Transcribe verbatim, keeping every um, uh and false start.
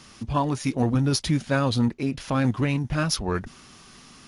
policy or Windows two thousand eight fine-grained password.